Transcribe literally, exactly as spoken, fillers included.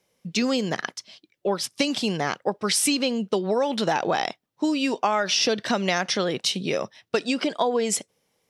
doing that or thinking that or perceiving the world that way. Who you are should come naturally to you, but you can always